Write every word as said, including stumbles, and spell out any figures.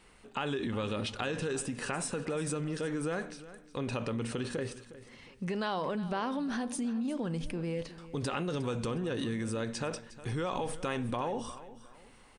Alle überrascht. Alter ist die krass, hat, glaube ich, Samira gesagt und hat damit völlig recht. Genau, und warum hat sie Miro nicht gewählt? Unter anderem, weil Donja ihr gesagt hat, hör auf deinen Bauch